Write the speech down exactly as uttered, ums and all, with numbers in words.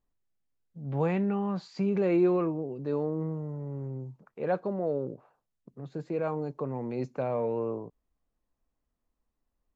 Bueno, sí leí algo de un, era como, no sé si era un economista o